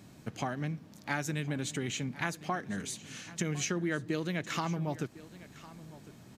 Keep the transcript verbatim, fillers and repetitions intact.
department, as an administration, as partners, to ensure we are building a Commonwealth of